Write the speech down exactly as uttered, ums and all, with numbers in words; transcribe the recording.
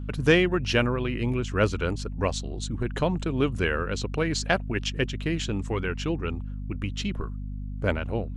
but they were generally English residents at Brussels who had come to live there as a place at which education for their children would be cheaper than at home.